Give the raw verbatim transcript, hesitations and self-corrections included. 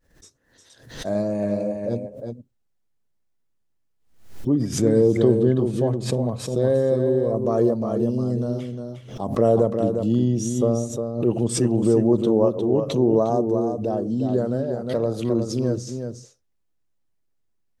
É, pois é, eu tô vendo o Forte São Marcelo, a Bahia Marina, a Praia da Preguiça. Eu consigo ver o outro, o outro lado da ilha, né? Aquelas luzinhas